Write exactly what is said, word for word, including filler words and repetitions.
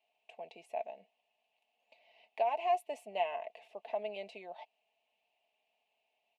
twenty-seven. God has this knack for coming into your